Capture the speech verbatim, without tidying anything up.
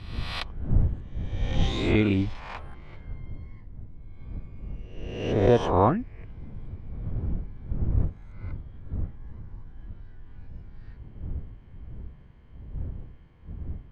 Really? That's on?